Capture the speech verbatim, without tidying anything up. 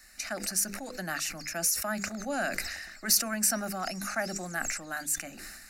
help to support the National Trust's vital work, restoring some of our incredible natural landscape.